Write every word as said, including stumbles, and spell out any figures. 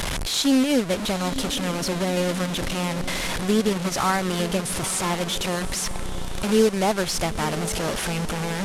She knew that General Kitchener was away over in Japan, leading his army against the savage Turks, and he would never step out of his guilt frame for her.